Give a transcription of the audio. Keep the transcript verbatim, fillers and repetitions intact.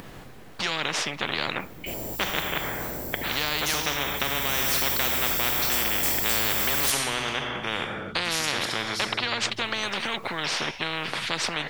pior assim, tá ligado? E aí eu tava, tava mais focado na parte é, menos humana, né? Da, é, é porque eu acho que também é do meu curso, é que eu faço